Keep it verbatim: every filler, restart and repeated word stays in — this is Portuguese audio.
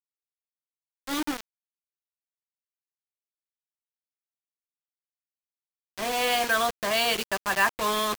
É, na lotérica, pagar a conta.